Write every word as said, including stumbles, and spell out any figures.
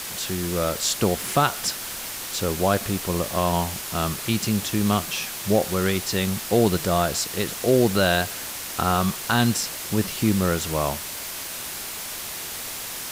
to uh, store fat, so why people are um, eating too much, what we're eating, all the diets, it's all there, um, and with humor as well.